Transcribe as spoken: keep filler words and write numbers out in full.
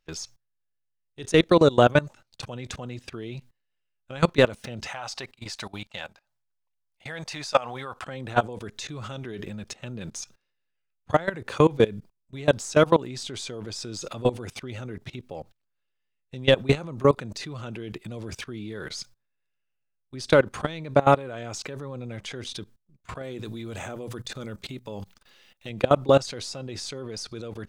It's April eleventh, twenty twenty-three, and I hope you had a fantastic Easter weekend. Here in Tucson, we were praying to have over two hundred in attendance. Prior to COVID, we had several Easter services of over three hundred people, and yet we haven't broken two hundred in over three years. We started praying about it. I asked everyone in our church to pray that we would have over two hundred people, and God blessed our Sunday service with over